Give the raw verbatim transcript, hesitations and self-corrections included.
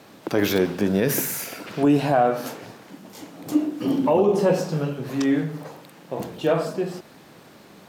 Takže dnes we have Old Testament view of justice